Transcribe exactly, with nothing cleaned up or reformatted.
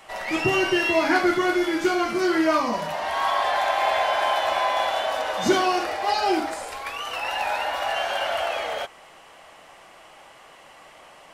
The birthday boy, happy birthday to John Cleary, y'all. John Oates.